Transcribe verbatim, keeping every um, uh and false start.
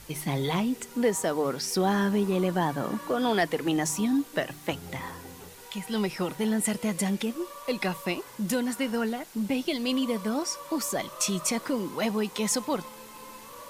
Esa light de sabor suave y elevado, con una terminación perfecta. ¿Qué es lo mejor de lanzarte a Dunkin'? ¿El café? ¿Donas de dólar? ¿Bagel mini de dos? ¿O salchicha con huevo y queso por